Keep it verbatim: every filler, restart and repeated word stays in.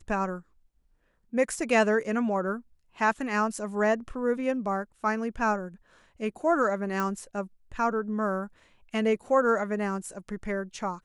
powder. Mix together in a mortar half an ounce of red Peruvian bark finely powdered, a quarter of an ounce of powdered myrrh, and a quarter of an ounce of prepared chalk.